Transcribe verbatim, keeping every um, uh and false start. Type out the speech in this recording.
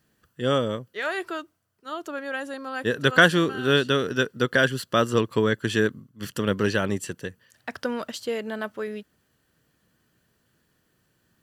Jo, jo. Jo, jako, no to by mě právě zajímalo. Jak je, dokážu, do, do, do, dokážu spát s holkou, jakože by v tom nebyly žádný city. A k tomu ještě jedna napojující.